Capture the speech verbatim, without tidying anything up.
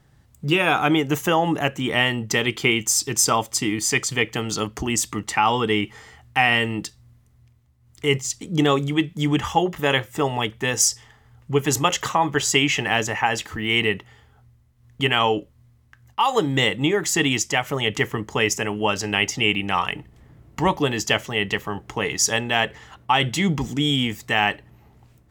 Yeah, I mean, the film at the end dedicates itself to six victims of police brutality, and it's, you know, you would you would hope that a film like this, with as much conversation as it has created, you know, I'll admit, New York City is definitely a different place than it was in nineteen eighty-nine. Brooklyn is definitely a different place, and that I do believe that